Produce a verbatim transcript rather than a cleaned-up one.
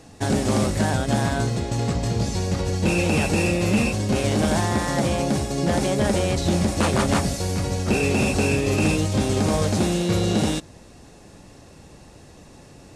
動かな見やぶ目のあれなでなでしてるなぐいぐい気持ちいい